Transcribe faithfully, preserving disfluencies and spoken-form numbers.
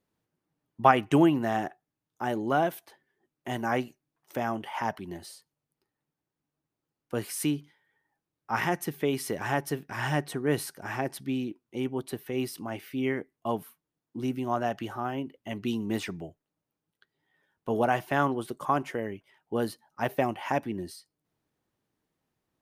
by doing that, I left and I found happiness. But see, I had to face it. I had to I had to risk. I had to be able to face my fear of leaving all that behind and being miserable. But what I found was the contrary, was I found happiness.